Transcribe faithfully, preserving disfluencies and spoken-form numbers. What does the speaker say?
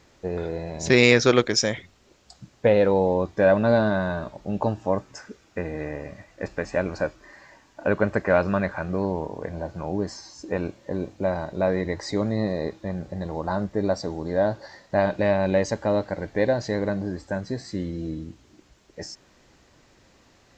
Eh, Sí, eso es lo que sé. pero te da una, un confort eh, especial, o sea, haz de cuenta que vas manejando en las nubes, el, el, la, la, dirección en, en, el volante, la seguridad, la, la, la he sacado a carretera hacia grandes distancias y es